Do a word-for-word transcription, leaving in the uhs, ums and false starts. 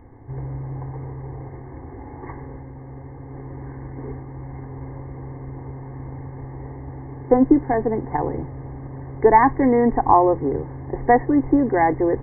Thank you, President Kelly. Good afternoon to all of you, especially to you graduates